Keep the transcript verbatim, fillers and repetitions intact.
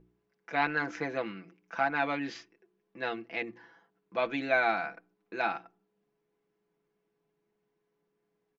Cannabism, cannabis and Babila